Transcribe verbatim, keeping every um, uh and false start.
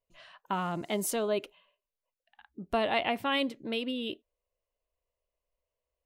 Um, and so like, but I, I find maybe